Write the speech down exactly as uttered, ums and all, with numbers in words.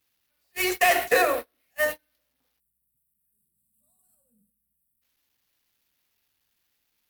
She's dead too. And